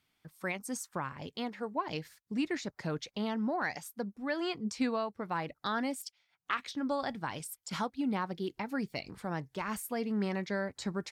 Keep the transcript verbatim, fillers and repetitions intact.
Frances Frye, and her wife, leadership coach Anne Morris. The brilliant duo provide honest, actionable advice to help you navigate everything from a gaslighting manager to return